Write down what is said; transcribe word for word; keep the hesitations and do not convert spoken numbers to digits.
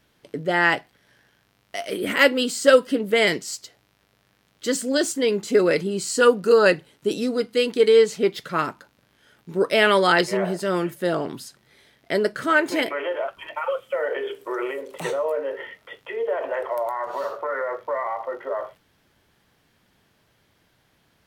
that had me so convinced, just listening to it. He's so good that you would think it is Hitchcock analyzing yeah. his own films. And the content... Brilliant. I mean, Alistair is brilliant, you know, and to do that, like, oh, we're for a proper